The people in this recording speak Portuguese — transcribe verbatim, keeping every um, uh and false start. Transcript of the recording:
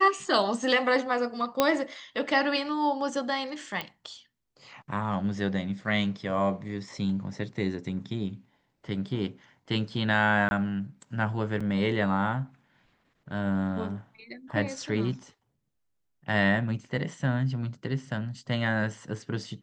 ação. Se lembrar de mais alguma coisa, eu quero ir no Museu da Anne Frank. Ah, o Museu da Anne Frank, óbvio, sim, com certeza, tem que ir. Tem que ir. Tem que ir na, na Rua Vermelha lá, Rua ah, Vermelha, não Head conheço, não. Street. É, muito interessante, muito interessante. Tem as, as prostitutas.